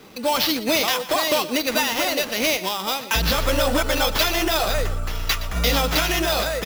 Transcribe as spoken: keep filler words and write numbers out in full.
Going, she went. Okay. Fuck up, niggas, I had it. That's a hint. I jump in no whip and no turning up. Hey. And I'm turning up. Hey.